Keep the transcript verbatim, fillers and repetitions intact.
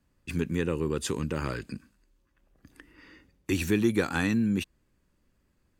sich mit mir darüber zu unterhalten. Ich willige ein, mich